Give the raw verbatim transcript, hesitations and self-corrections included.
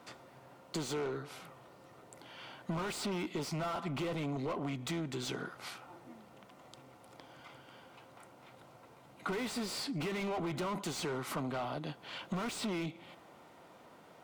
deserve. Mercy is not getting what we do deserve. Grace is getting what we don't deserve from God. Mercy